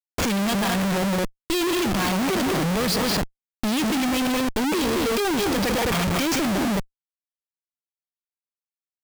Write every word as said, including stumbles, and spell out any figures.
Cinema കാണുമ്പോൾ എനിക്ക് ഭയങ്കര സന്തോഷം. ഈ സിനിമയിൽ എനിക്ക് ഏറ്റവും ഇഷ്ടപ്പെട്ട ആക്ടേഴ്സ് ഉണ്ട്.